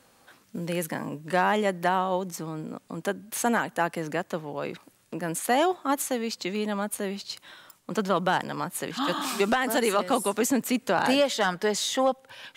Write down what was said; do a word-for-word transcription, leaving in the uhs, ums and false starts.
diezgan gaļa daudz, un, un tad sanāk tā, ka es gatavoju gan sev atsevišķi, vīram atsevišķi, un tad vēl bērnam atsevišķi, jo bērns arī vēl kaut ko pavisam citu ēd. Tiešām, tu esi šo,